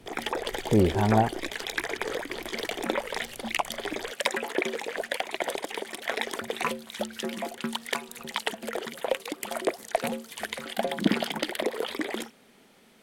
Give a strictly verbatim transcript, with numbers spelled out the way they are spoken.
สี่ครั้งละ